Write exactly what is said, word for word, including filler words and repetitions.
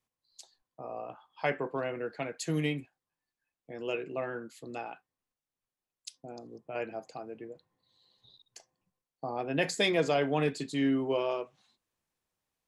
uh, hyperparameter kind of tuning and let it learn from that. Um, but I didn't have time to do that. Uh, the next thing is I wanted to do uh,